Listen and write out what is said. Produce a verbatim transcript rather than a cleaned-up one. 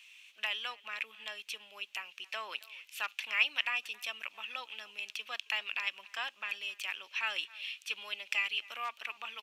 ដែលលោកមករស់នៅជាមួយតាំងពីតូចសពថ្ងៃម្ដាយចិញ្ចឹមរបស់លោកនៅមានជីវិតតែម្ដាយបង្កើតបានលាចាកលោកហើយជាមួយនឹងការរៀបរាប់របស់លោក